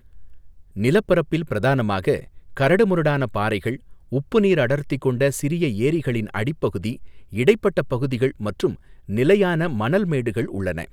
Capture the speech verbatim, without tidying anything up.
நிலப்பரப்பில் பிரதானமாக கரடுமுரடான பாறைகள், உப்பு நீர் அடர்த்தி கொண்ட சிறிய ஏரிகளின் அடிப்பகுதி, இடைப்பட்ட பகுதிகள் மற்றும் நிலையான மணல் மேடுகள் உள்ளன.